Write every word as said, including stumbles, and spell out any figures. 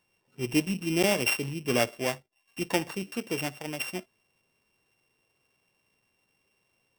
Le début binaire est celui de la voix, y compris toutes les informations